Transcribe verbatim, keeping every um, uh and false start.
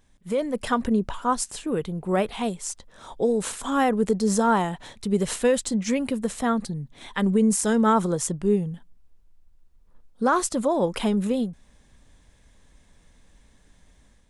Then the company passed through it in great haste, all fired with a desire to be the first to drink of the fountain and win so marvellous a boon. Last of all came Ving.